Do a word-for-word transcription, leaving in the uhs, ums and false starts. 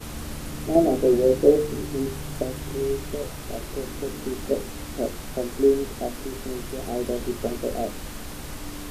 One of the workers in his factory suspected he had complained of his nature, either he pointed out.